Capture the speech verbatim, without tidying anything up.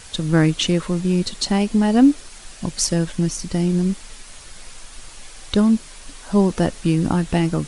"It's a very cheerful view to take, madam," observed Mister Damon. "Don't hold that view, I beg of